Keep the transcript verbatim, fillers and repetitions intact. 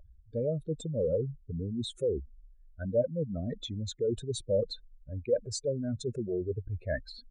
Day after tomorrow the moon is full, and at midnight you must go to the spot and get the stone out of the wall with a pickaxe.